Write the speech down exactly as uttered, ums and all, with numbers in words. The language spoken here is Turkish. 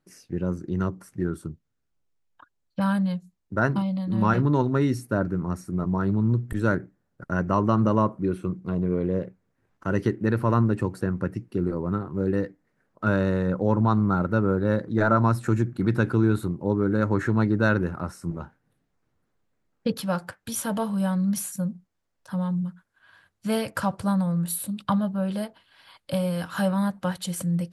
Biraz inat diyorsun. Yani Ben aynen öyle. maymun olmayı isterdim aslında. Maymunluk güzel. E, Daldan dala atlıyorsun. Hani böyle hareketleri falan da çok sempatik geliyor bana. Böyle e, ormanlarda böyle yaramaz çocuk gibi takılıyorsun. O böyle hoşuma giderdi aslında. Peki bak, bir sabah uyanmışsın, tamam mı? Ve kaplan olmuşsun ama böyle e, hayvanat bahçesindeki